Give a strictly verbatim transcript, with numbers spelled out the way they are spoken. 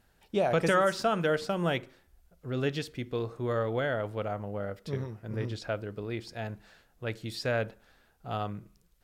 Yeah. But there are some, there are some like religious people who are aware of what I'm aware of too. Mm-hmm, and they mm-hmm. just have their beliefs. And like you said, um,